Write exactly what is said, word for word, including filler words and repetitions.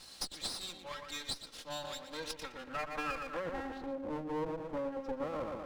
Mister Seymour gives the following list of the number of voters in Indiana Planets and Earth.